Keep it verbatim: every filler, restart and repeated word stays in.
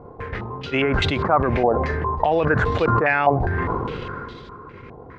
the H D cover board. All of it's put down